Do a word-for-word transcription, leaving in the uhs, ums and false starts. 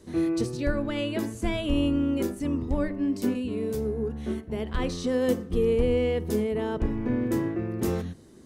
Just your way of saying it's important to you that I should give it up.